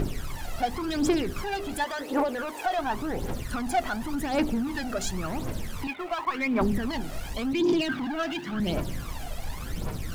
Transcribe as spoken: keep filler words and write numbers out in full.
대통령실 수혜기자단 일원으로 촬영하고 전체 방송사에 공유된 것이며 이소가 관련 영상은 엠비씨에 보도하기 전에